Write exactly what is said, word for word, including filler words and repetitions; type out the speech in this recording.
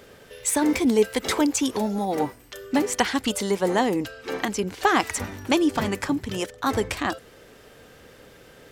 Some can live for twenty or more. Most are happy to live alone, and in fact, many find the company of other cats